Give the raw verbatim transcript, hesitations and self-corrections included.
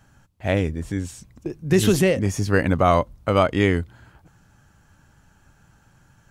hey, this is this, this was it. This is written about about you.